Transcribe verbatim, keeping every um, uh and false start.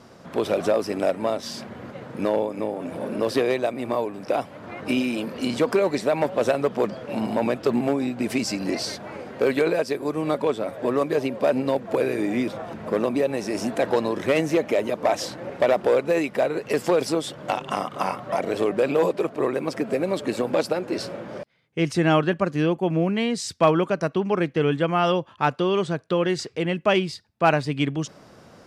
Pues alzados en armas no, no, no, no se ve la misma voluntad. Y, y yo creo que estamos pasando por momentos muy difíciles. Pero yo le aseguro una cosa, Colombia sin paz no puede vivir. Colombia necesita con urgencia que haya paz para poder dedicar esfuerzos a, a, a resolver los otros problemas que tenemos, que son bastantes. El senador del Partido Comunes, Pablo Catatumbo, reiteró el llamado a todos los actores en el país para seguir buscando